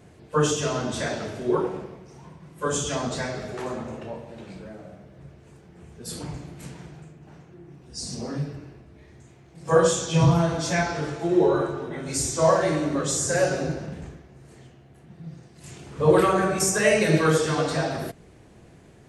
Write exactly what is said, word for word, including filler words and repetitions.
First John chapter four. First John chapter four. I'm going to walk in and grab this one this morning. First John chapter four. We're going to be starting in verse seven. But we're not going to be staying in First John chapter four.